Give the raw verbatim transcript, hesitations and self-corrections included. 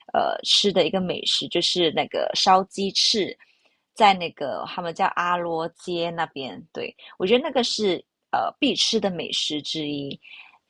呃吃的一个美食，就是那个烧鸡翅，在那个他们叫阿罗街那边，对，我觉得那个是呃必吃的美食之一。